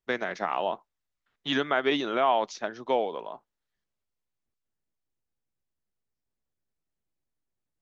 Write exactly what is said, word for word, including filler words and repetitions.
杯奶茶了，一人买杯饮料，钱是够的了。